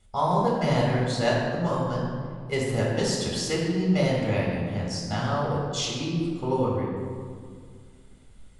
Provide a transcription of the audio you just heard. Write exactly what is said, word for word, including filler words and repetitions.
All that matters at the moment is that Mister Sydney Mandragon has now achieved glory.